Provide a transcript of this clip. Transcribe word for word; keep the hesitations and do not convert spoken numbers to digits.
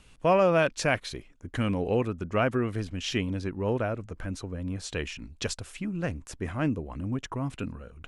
"Follow that taxi," the colonel ordered the driver of his machine as it rolled out of the Pennsylvania station, just a few lengths behind the one in which Grafton rode.